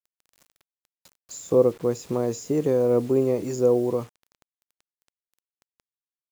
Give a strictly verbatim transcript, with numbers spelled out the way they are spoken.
сорок восьмая серия рабыня изаура